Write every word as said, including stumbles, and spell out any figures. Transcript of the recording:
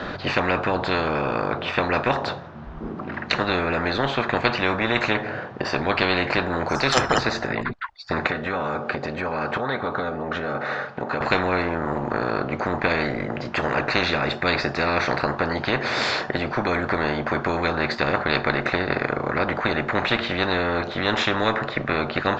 qui ferme la porte, euh, qui ferme la porte de la maison, sauf qu'en fait il a oublié les clés. Et c'est moi qui avais les clés de mon côté, sauf que c'était une, c'était une clé dure, euh, qui était dure à tourner quoi quand même. Donc j'ai, euh, donc après moi, euh, du coup mon père il me dit tourne la clé, j'y arrive pas, et cetera. Je suis en train de paniquer. Et du coup bah lui comme il pouvait pas ouvrir de l'extérieur, qu'il avait pas les clés, euh, voilà. Du coup il y a les pompiers qui viennent, euh, qui viennent chez moi, qui, euh, qui grimpent